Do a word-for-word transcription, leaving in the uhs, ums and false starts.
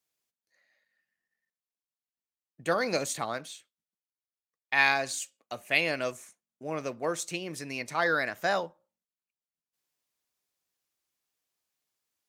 During those times, as a fan of one of the worst teams in the entire N F L,